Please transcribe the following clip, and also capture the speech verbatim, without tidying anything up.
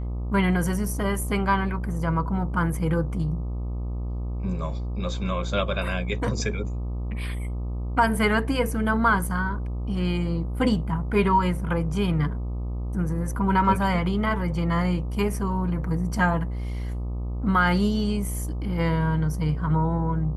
Bueno, no sé si ustedes tengan algo que se llama como panzerotti. No, no, no me suena para nada que es Panzerotti. Panzerotti es una masa eh, frita, pero es rellena. Entonces es como una masa de Ok. harina rellena de queso, le puedes echar maíz, eh, no sé, jamón,